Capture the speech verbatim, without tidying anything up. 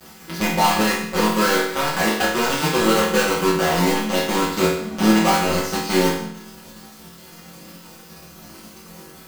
Zimbabwe over, I, I believe a little bit of rebellion that were to move violence into